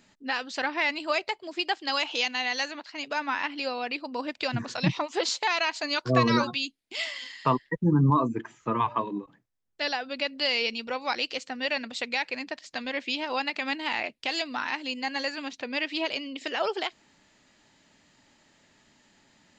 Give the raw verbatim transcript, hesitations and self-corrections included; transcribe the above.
لا بصراحة يعني هوايتك مفيدة في نواحي، يعني أنا لازم أتخانق بقى مع أهلي وأوريهم موهبتي وأنا بصالحهم في الشارع عشان اه يقتنعوا لا، بيه. طلعتني من مأزق الصراحة والله. لا لا بجد يعني برافو عليك، استمر، أنا بشجعك إن أنت تستمر فيها، وأنا كمان هتكلم مع أهلي إن أنا لازم أستمر فيها، لأن في الأول وفي الآخر